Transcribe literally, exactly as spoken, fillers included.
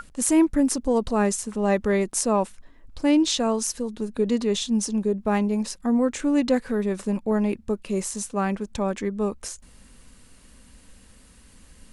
The same principle applies to the library itself. Plain shelves filled with good editions and good bindings are more truly decorative than ornate bookcases lined with tawdry books.